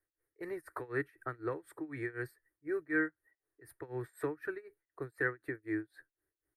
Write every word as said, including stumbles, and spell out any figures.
In his college and law school years, Uyghur espoused socially conservative views.